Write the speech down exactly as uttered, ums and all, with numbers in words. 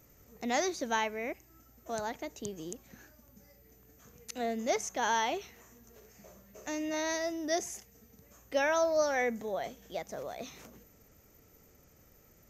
Another survivor. Oh, I like that T V. And this guy. And then this girl or boy. Yeah, it's a boy.